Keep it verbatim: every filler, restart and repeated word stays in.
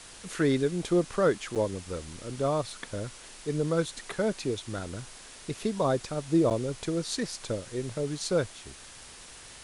freedom to approach one of them and ask her in the most courteous manner if he might have the honour to assist her in her researches.